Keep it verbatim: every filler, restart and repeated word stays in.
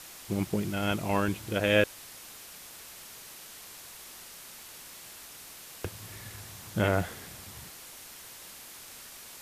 one point nine orange that I had. Uh,